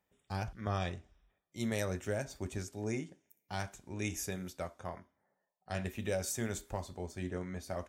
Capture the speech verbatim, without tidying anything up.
at my email address, which is lee at lee sims dot com. And if you do as soon as possible so you don't miss out